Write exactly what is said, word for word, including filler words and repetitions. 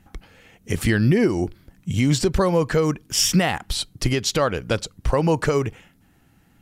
If you're new, use the promo code SNAPS to get started. That's promo code